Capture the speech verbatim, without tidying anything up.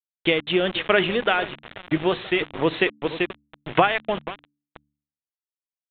que é de antifragilidade. E você, você, você vai acontecer